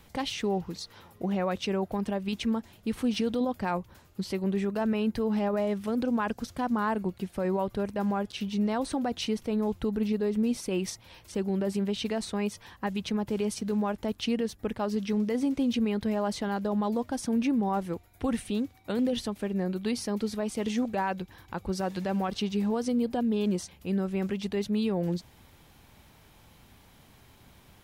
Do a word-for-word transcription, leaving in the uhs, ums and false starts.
cachorros. O réu atirou contra a vítima e fugiu do local. No segundo julgamento, o réu é Evandro Marcos Camargo, que foi o autor da morte de Nelson Batista em outubro de dois mil e seis. Segundo as investigações, a vítima teria sido morta a tiros por causa de um desentendimento relacionado a uma locação de imóvel. Por fim, Anderson Fernando dos Santos vai ser julgado, acusado da morte de Rosenilda Menes, em novembro de dois mil e onze.